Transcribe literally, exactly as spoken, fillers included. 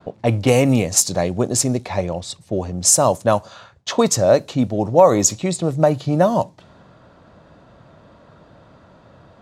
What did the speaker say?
again yesterday, witnessing the chaos for himself. Now, Twitter keyboard warriors accused him of making up